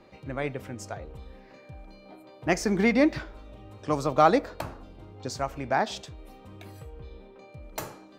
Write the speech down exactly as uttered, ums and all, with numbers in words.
in a very different style. Next ingredient, cloves of garlic, just roughly bashed.